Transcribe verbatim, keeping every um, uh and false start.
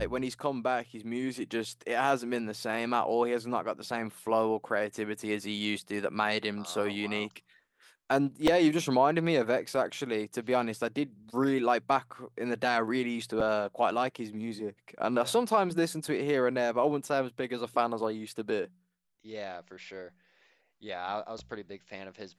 like, when he's come back, his music just, it hasn't been the same at all. He has not got the same flow or creativity as he used to that made him oh, so unique. Wow. And yeah, you just reminded me of X, actually, to be honest. I did really, like, back in the day, I really used to uh, quite like his music. And I sometimes listen to it here and there, but I wouldn't say I'm as big as a fan as I used to be. Yeah, for sure. Yeah, I, I was a pretty big fan of his